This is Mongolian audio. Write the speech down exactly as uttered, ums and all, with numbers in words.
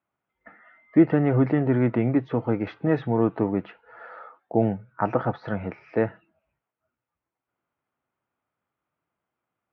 Би таны хөлийн дэргэд ингэж суухыг эртнээс мөрөөдөв гэж гүн алга хавсран хэллээ.